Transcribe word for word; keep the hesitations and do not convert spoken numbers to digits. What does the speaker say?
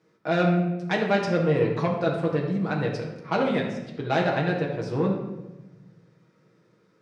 Ähm, eine weitere Mail kommt dann von der lieben Annette. Hallo Jens, ich bin leider einer der Personen